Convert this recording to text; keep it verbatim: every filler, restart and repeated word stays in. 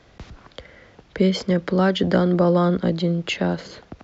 песня плач дан балан один час